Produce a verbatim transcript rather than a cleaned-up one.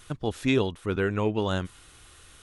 ample field for their noble ambitions.